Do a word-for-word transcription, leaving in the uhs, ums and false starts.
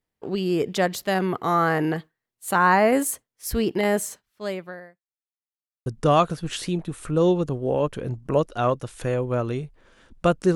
We judge them on size, sweetness, flavor. The darkness which seemed to flow with the water and blot out the fair valley, but the